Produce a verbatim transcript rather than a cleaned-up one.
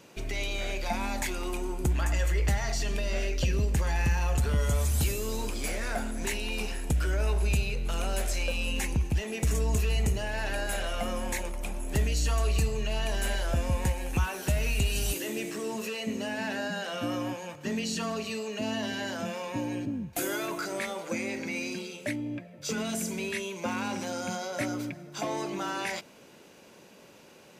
Everything I do, my every action make you proud, girl. You, yeah, me, girl, we a team. Let me prove it now. Let me show you now, my lady. Let me prove it now. Let me show you now. Girl, come with me. Trust me, my love. Hold my